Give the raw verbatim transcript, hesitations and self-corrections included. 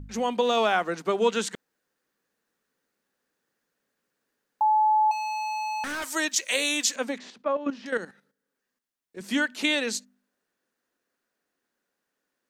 one below average, but we'll just go. Average age of exposure. If your kid is